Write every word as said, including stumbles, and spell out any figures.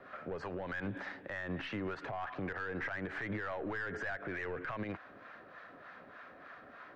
was a woman, and she was talking to her and trying to figure out where exactly they were coming from.